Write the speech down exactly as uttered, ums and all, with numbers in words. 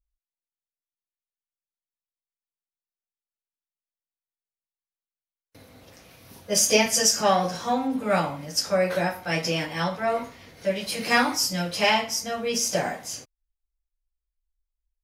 The stance is called Homegrown. It's choreographed by Dan Albro. thirty-two counts, no tags, no restarts.